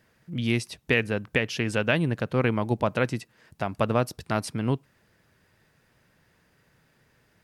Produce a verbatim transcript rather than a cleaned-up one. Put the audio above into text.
есть пять-шесть заданий, на которые могу потратить там по двадцать-пятнадцать минут.